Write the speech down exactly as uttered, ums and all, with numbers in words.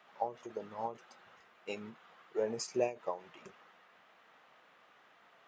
or to the north in Rensselaer County.